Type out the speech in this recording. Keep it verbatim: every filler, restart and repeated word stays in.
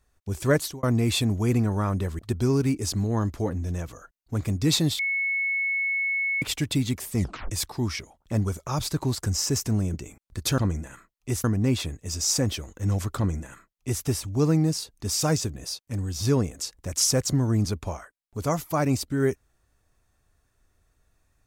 With threats to our nation waiting around every, stability is more important than ever. When conditions strategic think is crucial, and with obstacles consistently ending, determining them, its determination is essential in overcoming them. It's this willingness, decisiveness, and resilience that sets Marines apart. With our fighting spirit,